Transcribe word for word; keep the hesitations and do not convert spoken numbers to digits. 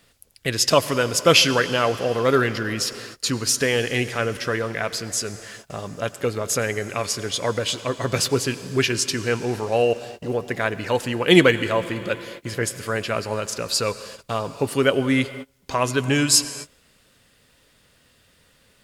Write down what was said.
it is tough for them, especially right now with all their other injuries, to withstand any kind of Trae Young absence, and um, that goes without saying. And obviously, there's our best our, our best wishes to him overall. You want the guy to be healthy, you want anybody to be healthy, but he's facing the franchise, all that stuff. So um, hopefully that will be positive news.